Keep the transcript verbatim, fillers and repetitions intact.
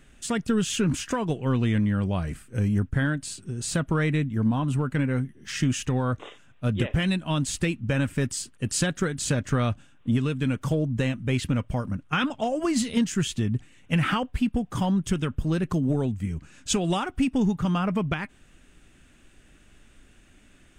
It's like there was some struggle early in your life. Uh, your parents uh, separated. Your mom's working at a shoe store, uh, yes. dependent on state benefits, et cetera, et cetera. You lived in a cold, damp basement apartment. I'm always interested in how people come to their political worldview. So a lot of people who come out of a back